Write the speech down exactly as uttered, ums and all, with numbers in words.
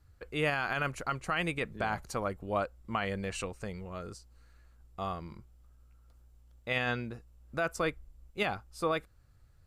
Yeah, and I'm tr I'm trying to get yeah. back to like what my initial thing was, um, and that's like yeah. So like,